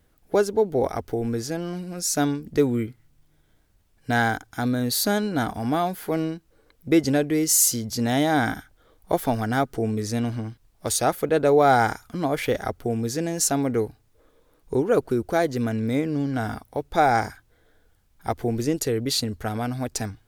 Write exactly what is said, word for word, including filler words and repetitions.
Wɔdze bɔbɔ apɔwmudzen ho nsɛm dawur. Na amansuon na ɔmanfo no begyina do esi gyinae a ɔfa hɔn apɔwmudzen ho. Ɔsoafo dadaw a na ɔhwɛ apɔwmudzen nsɛm do. Owura Kwaku Agyeman Manu na ɔpaa apɔwmudzen television prama no ho tam.